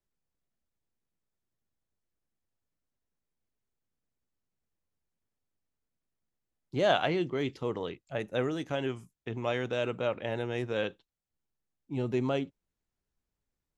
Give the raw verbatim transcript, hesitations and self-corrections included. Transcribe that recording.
Yeah, I agree totally. I, I really kind of admire that about anime that, you know, they might